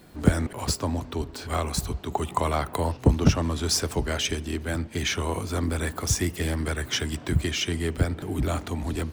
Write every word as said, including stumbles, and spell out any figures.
Ben azt a mottót választottuk, hogy Kaláka, pontosan az összefogás jegyében és az emberek, a székely emberek segítőkészségében. Úgy látom, hogy